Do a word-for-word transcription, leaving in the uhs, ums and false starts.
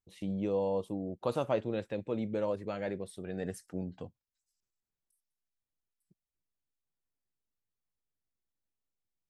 consiglio su cosa fai tu nel tempo libero, così magari posso prendere spunto.